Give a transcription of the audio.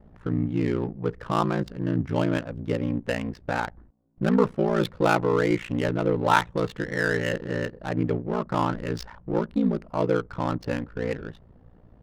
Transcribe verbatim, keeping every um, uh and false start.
from you with comments and enjoyment of getting things back. Number four is collaboration. Yet another lackluster area I need to work on is working with other content creators.